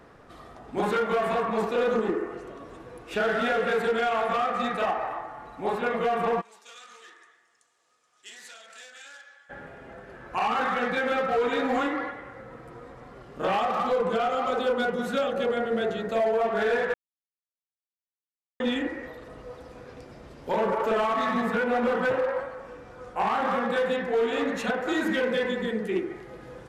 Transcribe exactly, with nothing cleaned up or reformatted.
मुस्लिम गॉल्फर मुस्तरद हुई, शर्की हल्के से मैं आजाद जीता, मुस्लिम गॉल्फर मुस्तरद हुई। इस हल्के में आठ घंटे में पोलिंग हुई, रात को ग्यारह बजे मैं दूसरे हल्के में भी मैं जीता हुआ मेरे और तरावी दूसरे नंबर पे। आठ घंटे की पोलिंग, छत्तीस घंटे की गिनती।